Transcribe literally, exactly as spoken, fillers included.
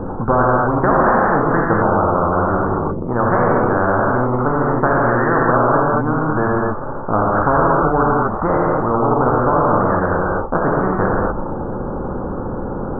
But we don't actually treat them all as well. You know, hey, uh, you need to clean the inside of your ear. Well, let's use this uh, cardboard stick with a little bit of fuzz on the end of it. That's a Q-tip.